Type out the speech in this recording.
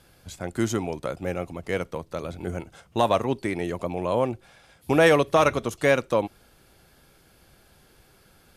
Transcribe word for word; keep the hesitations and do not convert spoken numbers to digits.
Sitten hän kysyi multa, että meinaanko mä kertoa tällaisen yhden lavarutiinin, joka mulla on. Mun ei ollut tarkoitus kertoa.